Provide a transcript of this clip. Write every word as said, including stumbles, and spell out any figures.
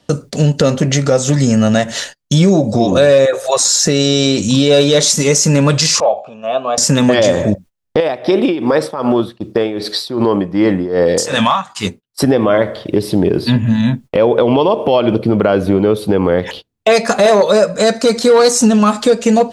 um tanto de gasolina, né? E Hugo, Sim. é, você. E aí é, é cinema de shopping, né? Não é cinema de É, rua. é, aquele mais famoso que tem, eu esqueci o nome dele, é Cinemark? Cinemark, esse mesmo. Uhum. É, o- é um monopólio aqui no Brasil, né, o Cinemark. É, ca- é, é, é porque aqui ou é Cinemark ou é Kino